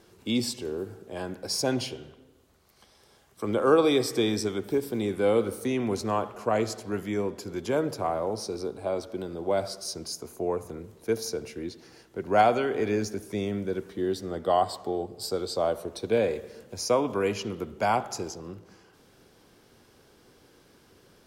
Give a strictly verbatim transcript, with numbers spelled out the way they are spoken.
Easter, and Ascension. From the earliest days of Epiphany, though, the theme was not Christ revealed to the Gentiles, as it has been in the West since the fourth and fifth centuries, but rather it is the theme that appears in the gospel set aside for today, a celebration of the baptism